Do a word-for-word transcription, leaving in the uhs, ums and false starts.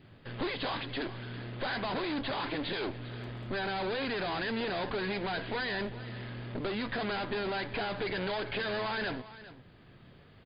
Who are you talking to? Fireball, who are you talking to? Man, I waited on him, you know, because he's my friend. But you come out there like kind of thinking North Carolina.